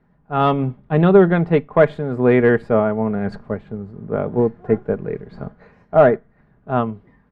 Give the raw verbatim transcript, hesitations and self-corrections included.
Um, I know they're going to take questions later, so I won't ask questions. Uh, we'll take that later. So, all right. Um,